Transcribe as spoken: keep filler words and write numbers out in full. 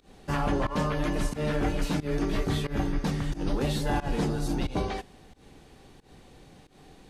How long I can stare at your picture and wish that it was me.